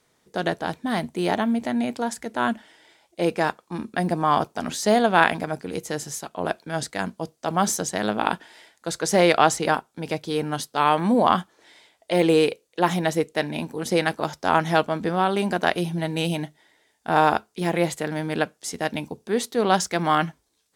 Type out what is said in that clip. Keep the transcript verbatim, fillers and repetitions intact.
todeta, että mä en tiedä, miten niitä lasketaan, eikä, enkä mä ole ottanut selvää, enkä mä kyllä itse asiassa ole myöskään ottamassa selvää, koska se ei ole asia, mikä kiinnostaa mua. Eli lähinnä sitten niin kuin siinä kohtaa on helpompi vaan linkata ihminen niihin ää, järjestelmiin, millä sitä niin kuin pystyy laskemaan.